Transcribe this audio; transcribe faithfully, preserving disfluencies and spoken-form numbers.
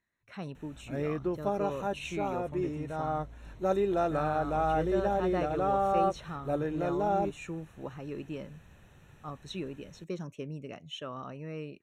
看一部剧、哦、叫做《去有风的地方》，那我觉得它带给我非常疗愈、舒服，还有一点哦，不是有一点，是非常甜蜜的感受啊！因为